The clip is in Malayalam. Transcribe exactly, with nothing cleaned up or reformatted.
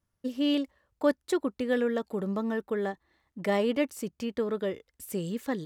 ഡൽഹിയിൽ കൊച്ചുകുട്ടികളുള്ള കുടുംബങ്ങൾക്കുള്ള ഗൈഡഡ് സിറ്റി ടൂറുകൾ സേഫ് അല്ല.